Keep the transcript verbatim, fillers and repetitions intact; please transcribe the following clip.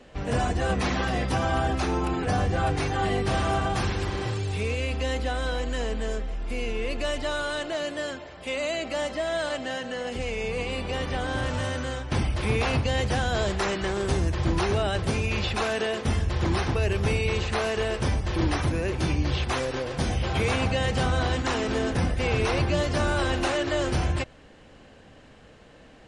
राजा विनायका राजा विनायका हे गजानन हे गजानन हे गजानन हे गजानन हे गजानन तू आधीश्वर तू परमेश्वर तूच ईश्वर हे गजानन हे गजानन